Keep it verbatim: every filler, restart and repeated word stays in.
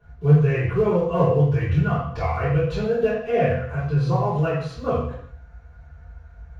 When they grow old, they do not die, but turn into air and dissolve like smoke.